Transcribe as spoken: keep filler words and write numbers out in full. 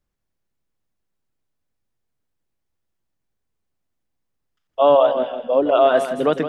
اه انا بقول لك اه اصل دلوقتي